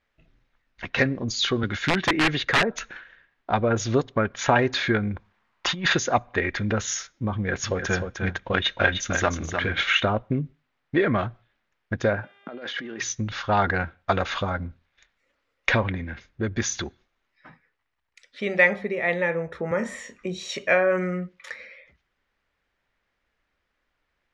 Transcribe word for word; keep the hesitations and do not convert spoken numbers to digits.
Wir kennen uns schon eine gefühlte Ewigkeit, aber es wird mal Zeit für ein tiefes Update und das machen wir jetzt heute, jetzt heute mit euch allen zusammen. zusammen. Wir starten, wie immer, mit der allerschwierigsten Frage aller Fragen. Caroline, wer bist du? Vielen Dank für die Einladung, Thomas. Ich ähm,